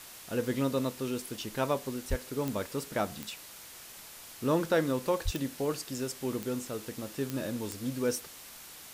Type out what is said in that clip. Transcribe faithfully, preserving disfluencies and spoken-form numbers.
ale wygląda na to, że jest to ciekawa pozycja, którą warto sprawdzić. Long Time No Talk, czyli polski zespół robiący alternatywne emo z Midwest,